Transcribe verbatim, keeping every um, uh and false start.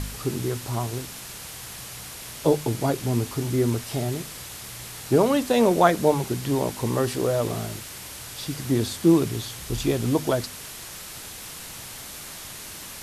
couldn't be a pilot. Oh, a white woman couldn't be a mechanic. The only thing a white woman could do on a commercial airline, she could be a stewardess, but she had to look like